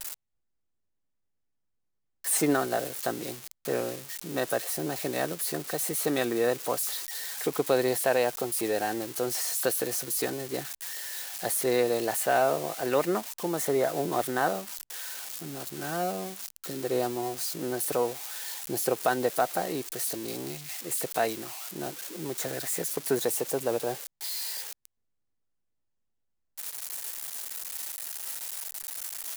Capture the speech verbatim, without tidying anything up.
Sí, no, la verdad también. Pero me parece una genial opción. Casi se me olvidó del postre. Creo que podría estar ya considerando entonces estas tres opciones ya. Hacer el asado al horno. ¿Cómo sería? Un hornado. Un hornado. Tendríamos nuestro, nuestro pan de papa y pues también este pay, ¿no? No, muchas gracias por tus recetas, la verdad.